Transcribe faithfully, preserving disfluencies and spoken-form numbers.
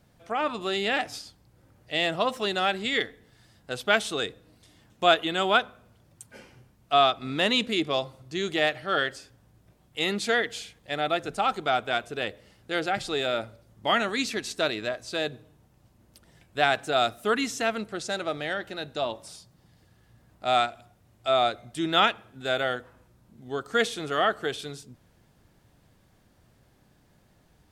Probably, yes. And hopefully not here, especially. But you know what? Uh, many people do get hurt in church, and I'd like to talk about that today. There's actually a Barna Research study that said that uh, thirty-seven percent of American adults uh, uh, do not, that are were Christians or are Christians,